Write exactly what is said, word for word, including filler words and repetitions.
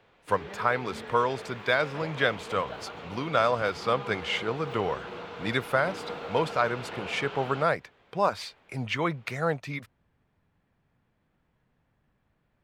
From timeless pearls to dazzling gemstones, Blue Nile has something she'll adore. Need it fast? Most items can ship overnight. Plus, enjoy guaranteed